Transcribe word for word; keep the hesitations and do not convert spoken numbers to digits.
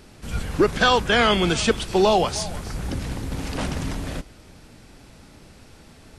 Rappel down when the ship's below us.